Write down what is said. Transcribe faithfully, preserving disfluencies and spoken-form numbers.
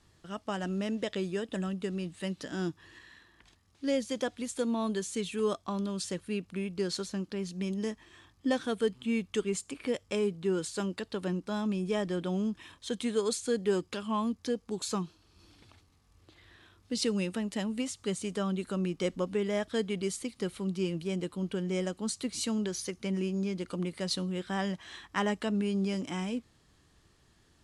Par rapport à la même période de l'an deux mille vingt et un, les établissements de séjour en ont servi plus de soixante-treize mille. Le revenu touristique est de cent quatre-vingt-un milliards de dong, soit une hausse de quarante pour cent. M. Nguyễn Văn Thắng, vice-président du comité populaire du district de Phong Điền, vient de contrôler la construction de certaines lignes de communication rurale à la commune Nhân Ái.